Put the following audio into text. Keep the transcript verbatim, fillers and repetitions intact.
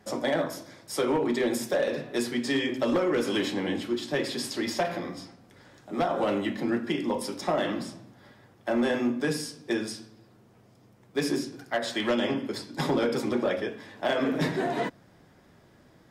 something else. So what we do instead is we do a low-resolution image, which takes just three seconds. And that one you can repeat lots of times. And then this is, this is actually running, although it doesn't look like it. Um,